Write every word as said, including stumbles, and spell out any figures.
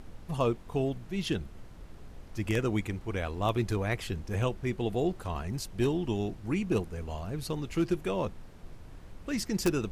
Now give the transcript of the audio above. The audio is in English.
of hope called Vision. Together we can put our love into action to help people of all kinds build or rebuild their lives on the truth of God. Please consider the